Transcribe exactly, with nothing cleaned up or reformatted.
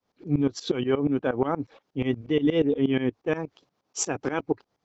ou notre soya ou notre avoine, il y a un délai, il y a un temps que ça prend pour